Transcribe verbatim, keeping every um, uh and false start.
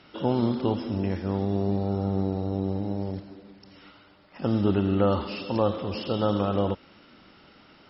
تفلحون. الحمد لله والصلاة والسلام على رسول الله.